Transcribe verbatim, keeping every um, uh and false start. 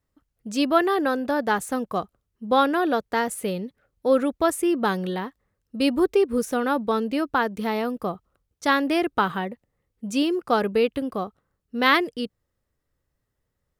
ଜୀବନାନନ୍ଦ ଦାସଙ୍କ 'ବନଲତା ସେନ୍' ଓ ରୂପସୀ ବାଂଲା, ବିଭୂତିଭୂଷଣ ବନ୍ଦ୍ୟୋପାଧ୍ୟାୟଙ୍କ 'ଚାନ୍ଦେର୍ ପାହାଡ଼୍', ଜିମ୍ କର୍ବେଟ୍‌ଙ୍କ 'ମ୍ୟାନ୍‌ଇଟର୍'